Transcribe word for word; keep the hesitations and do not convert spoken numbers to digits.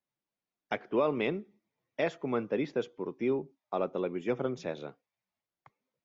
Actualment és comentarista esportiu a la televisió francesa.